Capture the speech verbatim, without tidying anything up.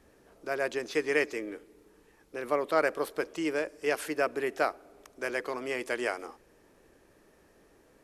dalle agenzie di rating nel valutare prospettive e affidabilità dell'economia italiana.